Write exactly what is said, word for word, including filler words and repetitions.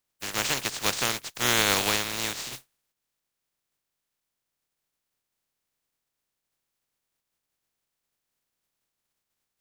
J'imagine que tu vois ça un petit peu euh, au Royaume-Uni aussi.